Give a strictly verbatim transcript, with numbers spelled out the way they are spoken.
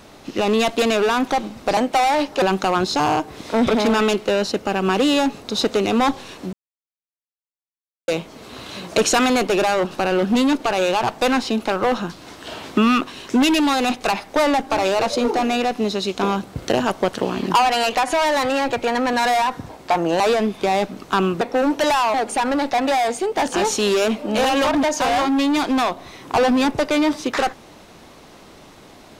La niña tiene blanca, blanca es que blanca avanzada, uh-huh. próximamente va a ser para María. Entonces tenemos exámenes de grado para los niños para llegar apenas a cinta roja. Mínimo de nuestra escuela para llegar a cinta negra necesitamos tres a cuatro años. Ahora, en el caso de la niña que tiene menor edad, también hay, ya es, um, cumple los exámenes cambia de cinta, ¿sí? Así es. No a, los, a los niños, no, a los niños pequeños sí tratamos.